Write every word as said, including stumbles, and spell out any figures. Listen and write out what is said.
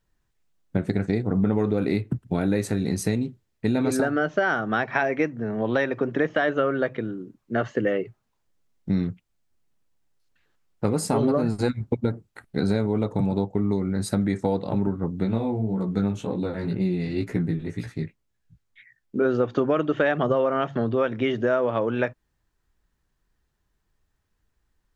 فالفكره في ايه؟ وربنا برضو قال ايه؟ وقال ليس للانسان الا ما إلا سعى. ما سعى، معاك حق جدا والله، اللي كنت لسه عايز أقول لك ال... نفس الآية. امم فبس عامه والله. زي ما بقول لك زي ما بقول لك هو الموضوع كله الانسان بيفوض امره لربنا، وربنا ان شاء الله يعني ايه يكرم باللي فيه الخير. بالظبط، وبرضه فاهم، هدور أنا في موضوع الجيش ده وهقول لك